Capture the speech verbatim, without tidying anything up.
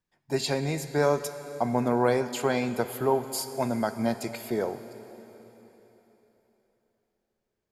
The Chinese built a monorail train that floats on a magnetic field.